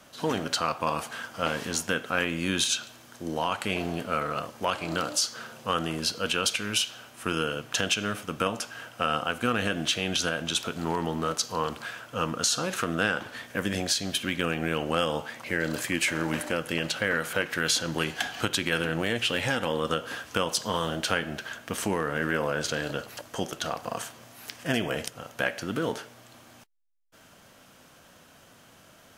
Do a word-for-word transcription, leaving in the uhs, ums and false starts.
pulling the top off uh, is that I used locking or uh, locking nuts on these adjusters for the tensioner for the belt. Uh, I've gone ahead and changed that and just put normal nuts on. Um, aside from that, everything seems to be going real well here in the future. We've got the entire effector assembly put together, and we actually had all of the belts on and tightened before I realized I had to pull the top off. Anyway, uh, back to the build.